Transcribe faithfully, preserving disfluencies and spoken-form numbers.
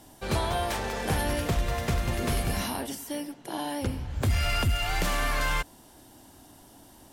Hard to say goodbye.